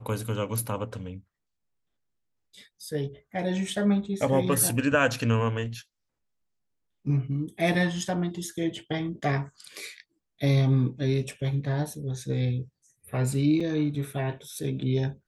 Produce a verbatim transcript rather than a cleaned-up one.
coisa que eu já gostava também. Sei. Era justamente É isso que eu uma ia dar. possibilidade que normalmente. Uhum. Era justamente isso que eu ia te perguntar. É, eu ia te perguntar se você fazia e de fato seguia